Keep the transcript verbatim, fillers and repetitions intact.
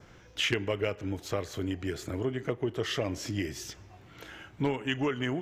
чем богатому в Царство Небесное. Вроде какой-то шанс есть. Но игольный